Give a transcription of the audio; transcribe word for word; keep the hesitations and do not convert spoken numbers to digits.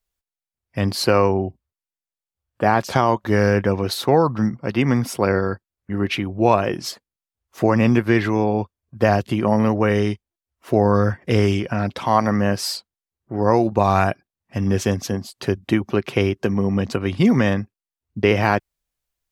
And so that's how good of a sword, a demon slayer, Yoriichi was for an individual that the only way for a, an autonomous robot, in this instance, to duplicate the movements of a human, they had